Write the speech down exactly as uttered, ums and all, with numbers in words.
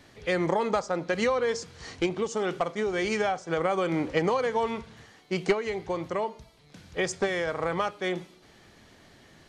en rondas anteriores, incluso en el partido de ida celebrado en, en Oregón, y que hoy encontró este remate